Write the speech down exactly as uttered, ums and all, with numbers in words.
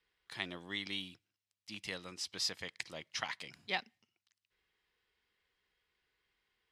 kind of really detailed and specific like tracking. Yeah.